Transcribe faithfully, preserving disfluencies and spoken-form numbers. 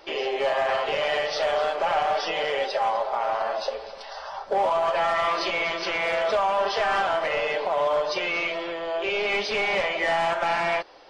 一愿连生大学教法行，我当行解众生为佛经，一切圆满。